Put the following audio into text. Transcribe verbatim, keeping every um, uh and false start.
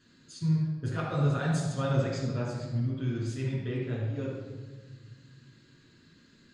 Es gab dann das eins zu zwei in der sechsunddreißigsten Minute, Sammy Baker hier